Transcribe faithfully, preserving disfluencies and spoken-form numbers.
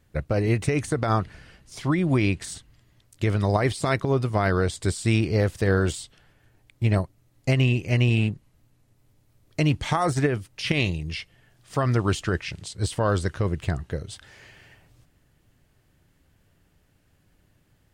But it takes about three weeks, given the life cycle of the virus, to see if there's, you know, any any any positive change from the restrictions as far as the COVID count goes.